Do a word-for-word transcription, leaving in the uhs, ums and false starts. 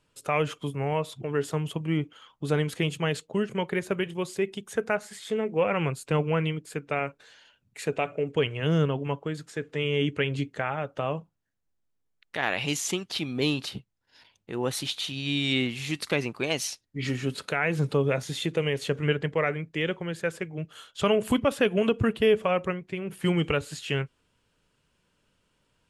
nostálgicos nossos, conversamos sobre os animes que a gente mais curte, mas eu queria saber de você, o que que você tá assistindo agora, mano? Se tem algum anime que você tá, que você tá acompanhando, alguma coisa que você tem aí pra indicar e tal. Cara, recentemente eu assisti Jujutsu Kaisen, conhece? Jujutsu Kaisen, então eu assisti também, assisti a primeira temporada inteira, comecei a segunda. Só não fui pra segunda porque falaram pra mim que tem um filme pra assistir antes.